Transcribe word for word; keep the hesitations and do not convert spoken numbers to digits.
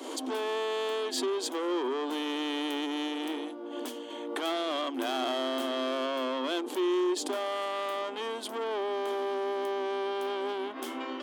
This place is holy. Come now and feast on His word.